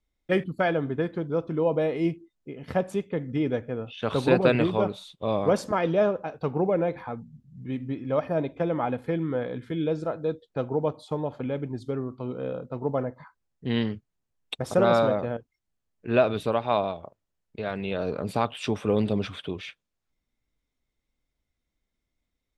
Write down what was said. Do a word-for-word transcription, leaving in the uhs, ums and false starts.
بدايته فعلا، بدايته دلوقتي اللي هو بقى ايه، خد سكه جديده كده، شخصية تجربه تانية جديده. خالص، اه. واسمع اللي هي تجربه ناجحه. ب... ب... لو احنا هنتكلم على فيلم الفيل الازرق ده، تجربه تصنف اللي هي بالنسبه له تج- تجربه ناجحه. امم. بس انا ما انا سمعتهاش. لا بصراحة، يعني انصحك تشوفه لو انت ما شفتوش.